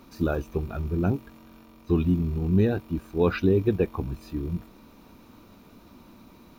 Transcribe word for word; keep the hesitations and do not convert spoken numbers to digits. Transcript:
Wirtschaftsleistung anbelangt, so liegen nunmehr die Vorschläge der Kommission.